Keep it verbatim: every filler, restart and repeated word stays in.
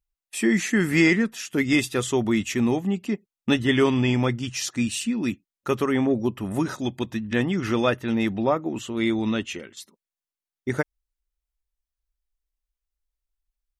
все еще верят, что есть особые чиновники, наделенные магической силой, которые могут выхлопотать для них желательные блага у своего начальства.